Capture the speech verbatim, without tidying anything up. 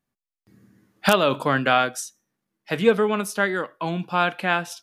Hello, corn dogs. Have you ever wanted to start your own podcast